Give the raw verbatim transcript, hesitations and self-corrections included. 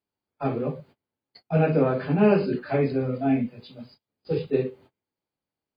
パブロ、あなたは必ずカイサルの前に立ちます。そして